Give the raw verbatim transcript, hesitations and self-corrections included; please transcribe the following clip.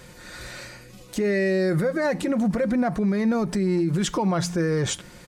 Και βέβαια εκείνο που πρέπει να πούμε είναι ότι βρισκόμαστε